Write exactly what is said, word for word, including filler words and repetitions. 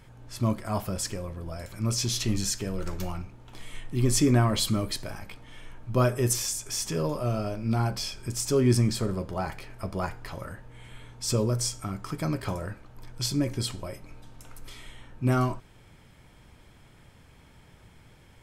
smoke alpha scale over life. And let's just change the scalar to one. You can see now our smoke's back, but it's still uh, not, it's still using sort of a black, a black color. So let's uh, click on the color. Let's just make this white. Now,